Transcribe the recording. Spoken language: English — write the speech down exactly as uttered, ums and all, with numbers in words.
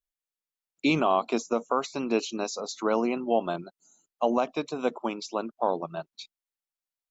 Enoch is the first Indigenous Australian woman elected to the Queensland Parliament.